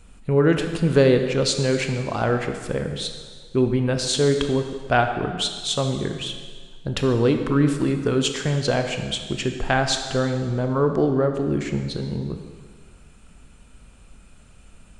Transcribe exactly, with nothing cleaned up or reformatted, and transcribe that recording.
In order to convey a just notion of Irish affairs, it will be necessary to look backwards some years, and to relate briefly those transactions which had passed during the memorable revolutions in England.